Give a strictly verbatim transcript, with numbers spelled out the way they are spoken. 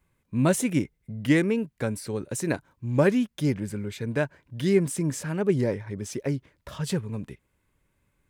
ꯃꯁꯤꯒꯤ gaming console ꯑꯁꯤꯅ ꯃꯔꯤ ꯀꯦ ꯔꯤꯖꯣꯂꯨꯁꯟꯗ ꯒꯦꯝꯁꯤꯡ ꯁꯥꯟꯅꯕ ꯌꯥꯏ ꯍꯥꯏꯕꯁꯤ ꯑꯩ ꯊꯥꯖꯕ ꯉꯝꯗꯦ꯫